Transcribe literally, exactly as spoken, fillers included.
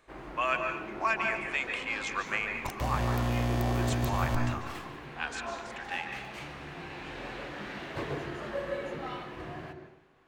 But why do you think he has remained quiet all this while? Asked Mister Dane.